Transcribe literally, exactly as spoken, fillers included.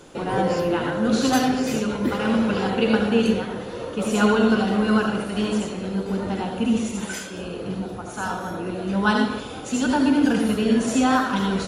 De verano. No solamente si lo comparamos con la prepandemia, que se ha vuelto la nueva referencia teniendo en cuenta la crisis que hemos pasado a nivel global, sino también en referencia a los